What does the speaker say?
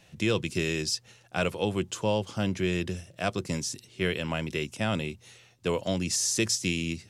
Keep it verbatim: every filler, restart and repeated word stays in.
deal because out of over twelve hundred applicants here in Miami-Dade County, there were only sixty